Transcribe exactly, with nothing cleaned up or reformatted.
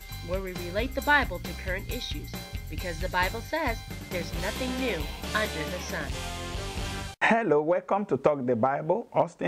where we relate the Bible to current issues, because the Bible says there's nothing new under the sun. Hello, welcome to Talk the Bible. Austin